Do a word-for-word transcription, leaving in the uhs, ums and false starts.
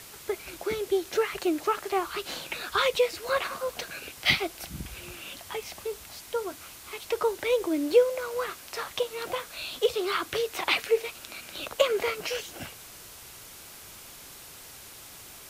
Queen bee, dragon, crocodile, I, I just want to hold pets. Ice cream store, Hatchical penguin, you know what I'm talking about. Eating out pizza every day. Inventors.